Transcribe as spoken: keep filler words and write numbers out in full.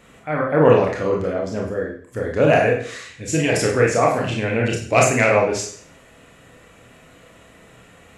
I, I wrote a lot of code, but I was never very, very good at it. And sitting next to a great software engineer, and they're just busting out all this